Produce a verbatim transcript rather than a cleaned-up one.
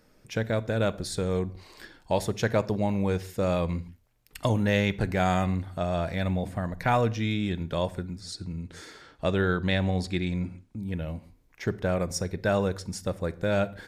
Check out that episode. Also check out the one with um, Onay Pagan, uh, animal pharmacology and dolphins and other mammals getting, you know, tripped out on psychedelics and stuff like that.